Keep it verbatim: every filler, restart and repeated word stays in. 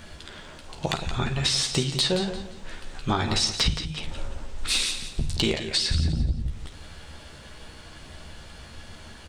y minus theta minus t dx.